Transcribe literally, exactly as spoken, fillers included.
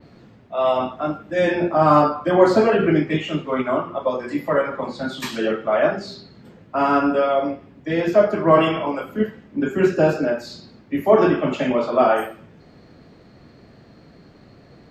Um, and then uh, there were several implementations going on about the different consensus layer clients, and um, they started running on the first, the first test nets before the Beacon chain was alive.